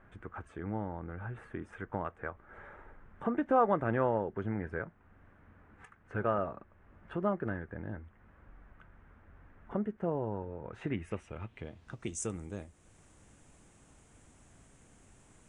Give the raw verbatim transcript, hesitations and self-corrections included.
또 같이 응원을 할 수 있을 것 같아요. 컴퓨터 학원 다녀보신 분 계세요? 제가 초등학교 다닐 때는 컴퓨터실이 있었어요. 학교에 학교에 있었는데